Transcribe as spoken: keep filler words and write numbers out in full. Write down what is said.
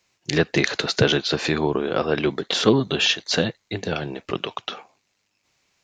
Для тих, хто стежить за фігурою, але любить солодощі, це ідеальний продукт.